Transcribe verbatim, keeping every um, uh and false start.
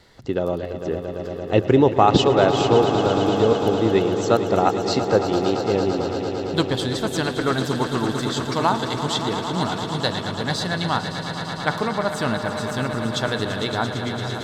Ti dà la legge. È il primo passo verso una miglior convivenza tra cittadini e animali. Doppia soddisfazione per Lorenzo Bortoluzzi, sociolab e consigliere comunale con delega benessere animale. La collaborazione tra la sezione provinciale della Lega Anti